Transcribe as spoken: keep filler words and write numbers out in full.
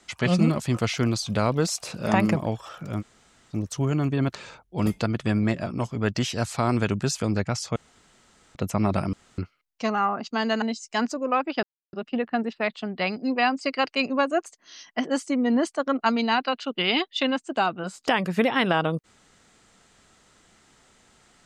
sprechen. Mhm. Auf jeden Fall schön, dass du da bist. Danke. Ähm, auch ähm, unsere Zuhörenden wieder mit. Und damit wir mehr noch über dich erfahren, wer du bist, wer unser Gast heute ist, Sanna da einmal. Genau, ich meine, dann nicht ganz so geläufig. Also viele können sich vielleicht schon denken, wer uns hier gerade gegenüber sitzt. Es ist die Ministerin Aminata Touré. Schön, dass du da bist. Danke für die Einladung.